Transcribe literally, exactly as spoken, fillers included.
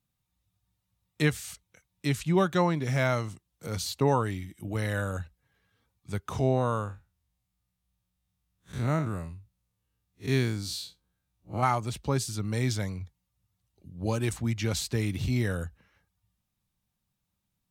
if if you are going to have a story where the core conundrum is, wow, this place is amazing. What if we just stayed here?